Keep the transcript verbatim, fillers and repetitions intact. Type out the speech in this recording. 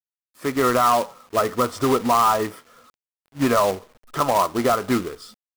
figure it out, like, let's do it live, you know, come on, we got to do this.